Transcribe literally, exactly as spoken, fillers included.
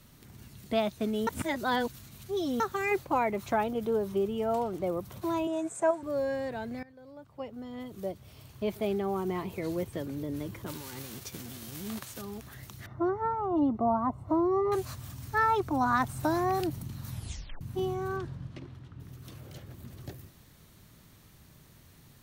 Bethany said, oh, the hard part of trying to do a video, they were playing so good on their little equipment, but if they know I'm out here with them, then they come running to me. So, hi, Blossom. Hi, Blossom. Yeah.